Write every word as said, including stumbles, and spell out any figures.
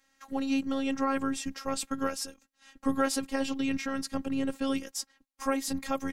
twenty-eight million drivers who trust Progressive. Progressive Casualty Insurance Company and Affiliates. Price and coverage